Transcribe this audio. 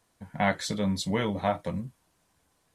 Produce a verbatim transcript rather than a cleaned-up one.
Accidents will happen.